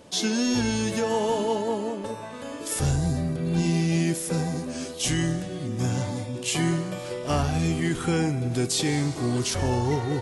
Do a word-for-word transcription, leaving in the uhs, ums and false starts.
只有分一分，聚难聚，爱与恨的千古愁。